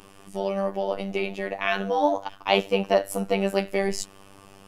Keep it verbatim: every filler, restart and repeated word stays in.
vulnerable, endangered animal. I think that something is like very